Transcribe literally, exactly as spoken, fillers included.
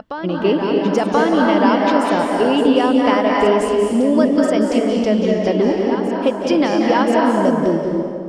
ಜಪಾನಿಗೆ ಜಪಾನಿನ ರಾಕ್ಷಸ ಏಡಿಯಾ ಕ್ಯಾರಪೇಸ್ ಮೂವತ್ತು ಸೆಂಟಿಮೀಟರ್ಗಿಂತಲೂ ಹೆಚ್ಚಿನ ವ್ಯಾಸವುಳ್ಳದ್ದು.